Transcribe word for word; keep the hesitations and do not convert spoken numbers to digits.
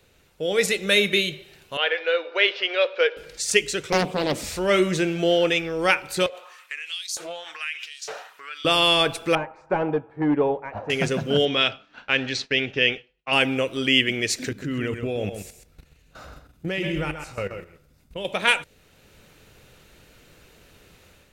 Or is it maybe, I don't know, waking up at six o'clock on a frozen morning, wrapped up in a nice warm blanket, with a large black standard poodle acting as a warmer, and just thinking, I'm not leaving this cocoon of warmth. Maybe that's home. Or perhaps